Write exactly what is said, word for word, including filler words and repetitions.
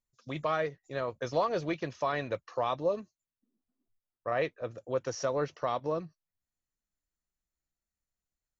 we buy, you know, as long as we can find the problem, right, of what the seller's problem,